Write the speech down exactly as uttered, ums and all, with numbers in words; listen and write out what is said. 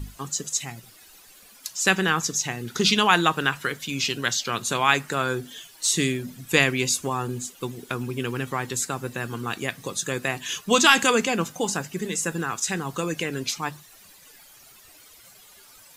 out of ten. seven out of ten. Because, you know, I love an Afrofusion restaurant. So I go to various ones. And, um, you know, whenever I discover them, I'm like, yep, got to go there. Would I go again? Of course, I've given it seven out of ten. I'll go again and try